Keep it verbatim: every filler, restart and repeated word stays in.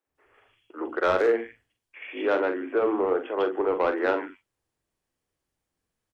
lucrare și analizăm cea mai bună variantă